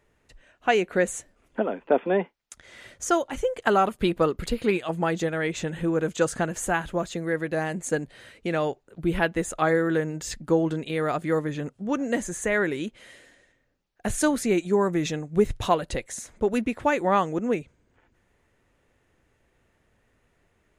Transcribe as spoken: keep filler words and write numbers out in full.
Hiya, Chris. Hello, Stephanie. So I think a lot of people, particularly of my generation, who would have just kind of sat watching Riverdance and, you know, we had this Ireland golden era of Eurovision, wouldn't necessarily associate Eurovision with politics. But we'd be quite wrong, wouldn't we?